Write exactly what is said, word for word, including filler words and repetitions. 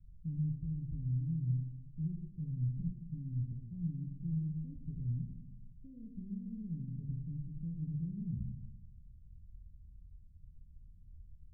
When he came to our knowledge, which for the questioning of the fines were reflected in it, there is no room for the sensitivity that we have.